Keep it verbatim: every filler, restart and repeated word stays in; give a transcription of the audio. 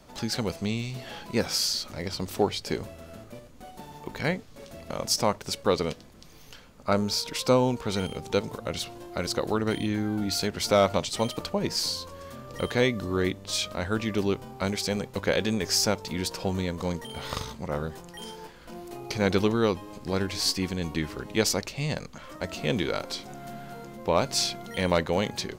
Please come with me. Yes, I guess I'm forced to. Okay, uh, let's talk to this president. I'm Mister Stone, president of the Devon. I just, I just got word about you. You saved our staff not just once but twice. Okay, great. I heard you deliver. I understand that. Okay, I didn't accept. You just told me I'm going. Ugh, whatever. Can I deliver a letter to Stephen in Dewford? Yes, I can. I can do that. But am I going to?